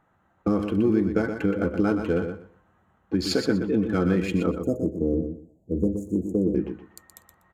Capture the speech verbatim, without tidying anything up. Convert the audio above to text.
After moving back to Atlanta, the second incarnation of Capricorn eventually faded.